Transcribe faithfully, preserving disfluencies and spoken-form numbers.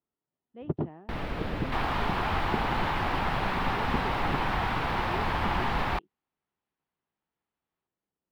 Later,